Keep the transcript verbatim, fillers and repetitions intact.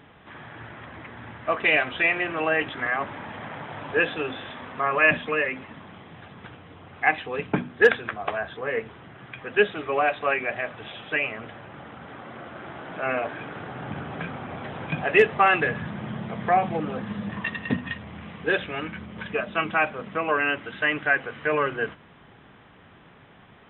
Okay, I'm sanding the legs now. This is my last leg. Actually, this is my last leg, but this is the last leg I have to sand. Uh, I did find a, a problem with this one. It's got some type of filler in it, the same type of filler that